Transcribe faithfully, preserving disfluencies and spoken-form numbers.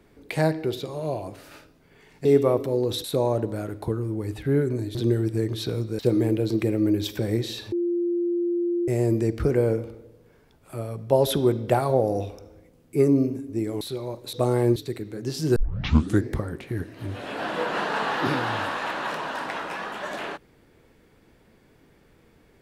cactus off. Gave up all the sod about a quarter of the way through and, and everything so the stuntman doesn't get him in his face. And they put a, a balsa wood dowel in the spine, stick it back. This is the big part here.